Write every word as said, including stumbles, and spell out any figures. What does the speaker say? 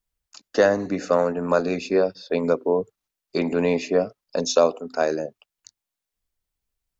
Can be found in Malaysia, Singapore, Indonesia and southern Thailand.